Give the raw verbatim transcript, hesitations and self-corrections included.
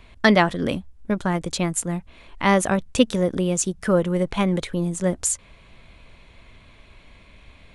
"Undoubtedly," replied the Chancellor, as articulately as he could with a pen between his lips.